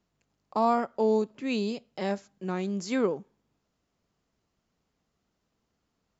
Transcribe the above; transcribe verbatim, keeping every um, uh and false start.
R O three F nine zero.